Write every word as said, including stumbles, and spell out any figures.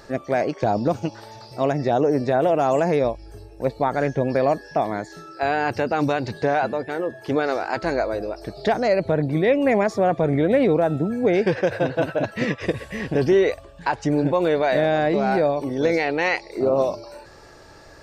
nyekleki gamblong oleh njaluk njaluk ora oleh yo wis pakane dong telot tok Mas. Uh, ada tambahan dedak atau kan gimana Pak? Ada nggak Pak itu Pak? Dedak nek bareng giling nih Mas, ora bareng giling ya ora duwe. Jadi aji mumpung ya Pak ya. Ya iya. Giling enek yo